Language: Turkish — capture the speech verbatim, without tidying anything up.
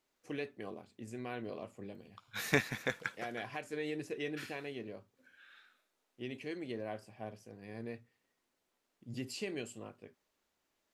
fulletmiyorlar. İzin vermiyorlar fullemeye. Yani her sene yeni yeni bir tane geliyor. Yeni köy mü gelir her, her sene? Yani yetişemiyorsun artık.